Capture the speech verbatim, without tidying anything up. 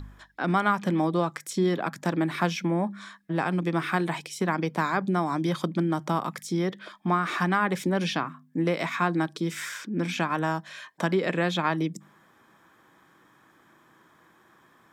ما نعطي الموضوع كتير أكتر من حجمه، لأنه بمحل رح يصير عم بيتعبنا وعم بياخد منا طاقة كتير، وما حنعرف نرجع نلاقي حالنا كيف نرجع على طريق الرجعة اللي